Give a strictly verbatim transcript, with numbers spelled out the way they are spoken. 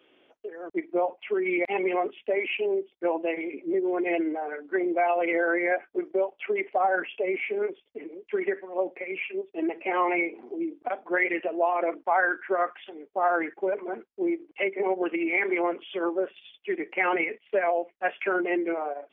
We built three ambulance stations, built a new one in uh, Green Valley area. We built three fire stations in three different locations in the county. We've upgraded a lot of fire trucks and fire equipment. We've taken over the ambulance service to the county itself. That's turned into a